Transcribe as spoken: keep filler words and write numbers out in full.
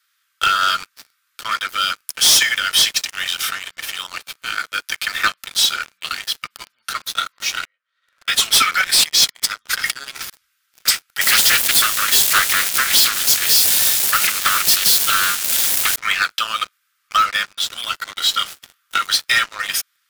um, kind of a, a pseudo six degrees of freedom, if you like, uh, that, that can help in certain ways, but we'll come to that, we'll show you. It's also a good excuse to because it's not very very, very simple to this. Nothing fancies. Uh, back when we had dial-up modems and all that kind of stuff, it was Air Warrior